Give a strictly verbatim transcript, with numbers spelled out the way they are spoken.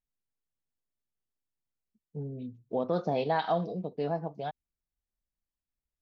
Ừ. Ủa tôi thấy là ông cũng có kế hoạch học tiếng Anh.